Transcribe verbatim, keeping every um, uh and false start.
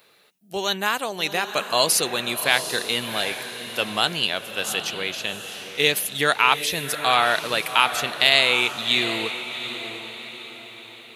Well, and not only that, but also when you factor in, like, the money of the situation, if your options are, like, option A, you